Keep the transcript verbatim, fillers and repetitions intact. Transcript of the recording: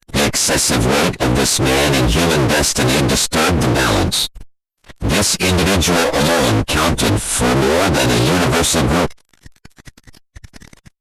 The excessive weight of this man in human destiny disturbed the balance. This individual alone counted for more than a universal group.